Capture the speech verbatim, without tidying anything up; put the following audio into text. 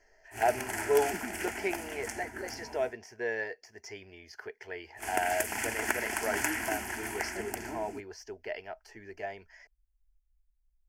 Um, well, looking, let, let's just dive into the to the team news quickly. Um, when it when it broke, um, we were still in the car. We were still getting up to the game.